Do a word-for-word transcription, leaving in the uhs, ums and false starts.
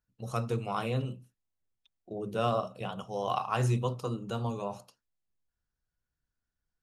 مخدر معين، وده يعني هو عايز يبطل ده مرة واحدة.